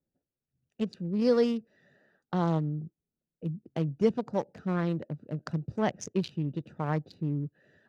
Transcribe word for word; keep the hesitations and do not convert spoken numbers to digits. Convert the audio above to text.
It's really um, a, a difficult kind of, of complex issue to try to